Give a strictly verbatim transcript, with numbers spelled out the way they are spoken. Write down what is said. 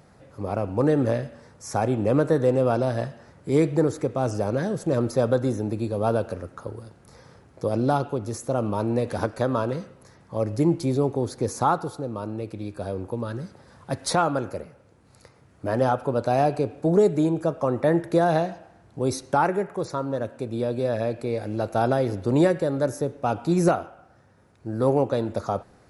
हमारा मुनिम है, सारी नेमतें देने वाला है, एक दिन उसके पास जाना है, उसने हमसे अबदी ज़िंदगी का वादा कर रखा हुआ है। तो अल्लाह को जिस तरह मानने का हक़ है माने, और जिन चीज़ों को उसके साथ उसने मानने के लिए कहा है उनको माने, अच्छा अमल करें। मैंने आपको बताया कि पूरे दीन का कंटेंट क्या है, वो इस टारगेट को सामने रख के दिया गया है कि अल्लाह ताला इस दुनिया के अंदर से पाकीज़ा लोगों का इंतखाब